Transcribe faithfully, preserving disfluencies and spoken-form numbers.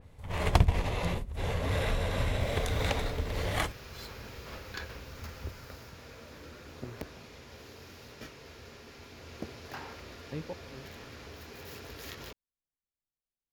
É importante.